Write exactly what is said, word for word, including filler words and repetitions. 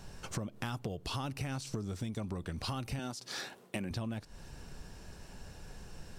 from Apple Podcasts for the Think Unbroken podcast. And until next